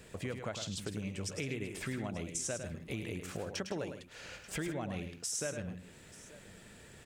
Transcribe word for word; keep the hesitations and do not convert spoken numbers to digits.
If you have questions for the Angels, eight eight eight, three one eight, seven eight eight four, eight eight eight, three one eight, seven